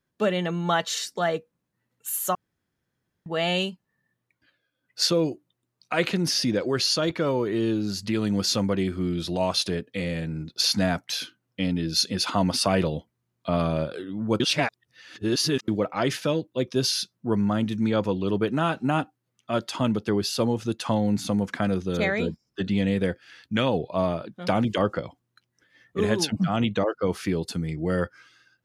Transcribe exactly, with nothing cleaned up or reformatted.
but in a much like soft way. So I can see that where Psycho is dealing with somebody who's lost it and snapped and is, is homicidal. Uh, what chat, this is what I felt like this reminded me of a little bit, not, not a ton, but there was some of the tone, some of kind of the, the, the D N A there. No, uh, oh. Donnie Darko. It Ooh. had some Donnie Darko feel to me where